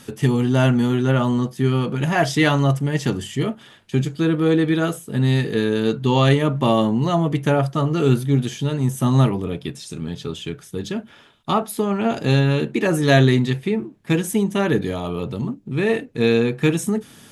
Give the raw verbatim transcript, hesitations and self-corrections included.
Teoriler, meoriler anlatıyor. Böyle her şeyi anlatmaya çalışıyor. Çocukları böyle biraz hani e, doğaya bağımlı ama bir taraftan da özgür düşünen insanlar olarak yetiştirmeye çalışıyor kısaca. Abi sonra e, biraz ilerleyince film karısı intihar ediyor abi adamın ve e, karısını